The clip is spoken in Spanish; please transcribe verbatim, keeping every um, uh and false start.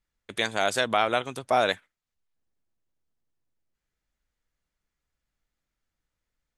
¿Qué piensas hacer? ¿Vas a hablar con tus padres?